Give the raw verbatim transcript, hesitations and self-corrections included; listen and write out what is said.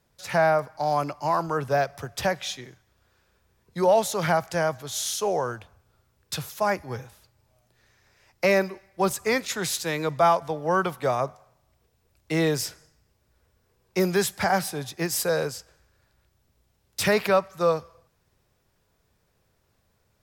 have on armor that protects you. You also have to have a sword to fight with. And what's interesting about the Word of God is in this passage, it says, take up the